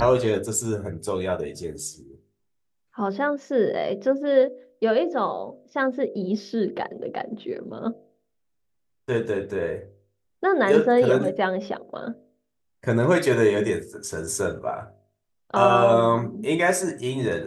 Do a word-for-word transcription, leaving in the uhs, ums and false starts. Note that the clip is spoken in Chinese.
他会觉得这是很重要的一件事。好像是欸，就是有一种像是仪式感的感觉吗？对对对，那男生也会这样想吗？可能会觉得有点神圣吧。嗯，应该是因人